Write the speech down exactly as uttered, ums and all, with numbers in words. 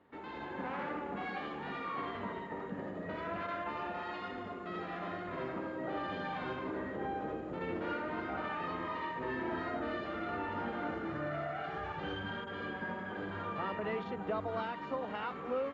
Combination double axle, half loop.